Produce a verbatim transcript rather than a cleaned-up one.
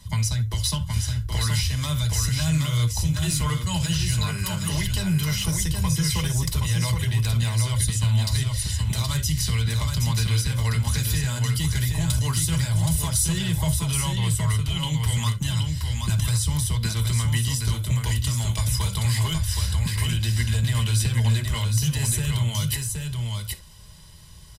trente-cinq pour cent pour le schéma vaccinal complet sur le plan régional. Week-end de chassés croisés sur les routes. Et alors que les dernières heures se sont montrées dramatiques sur le département des Deux-Sèvres, le préfet a indiqué que les contrôles seraient renforcés. Les forces de l'ordre sur le pont donc pour maintenir la pression sur des automobilistes au comportement parfois dangereux. Depuis le début de l'année en Deux-Sèvres, on déplore dix décès dont